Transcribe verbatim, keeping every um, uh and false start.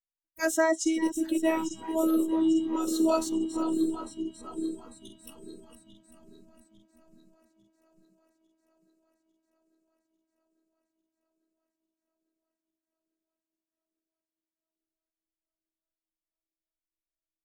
ƙasa ce da take da wasu wasu